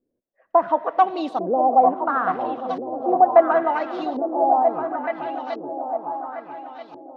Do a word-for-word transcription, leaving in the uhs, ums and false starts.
แต่เขาก็ต้องมีสำรองไว้หรือเปล่าคิวมันเป็นร้อยๆคิวนะบอยมันเป็นร้อยๆ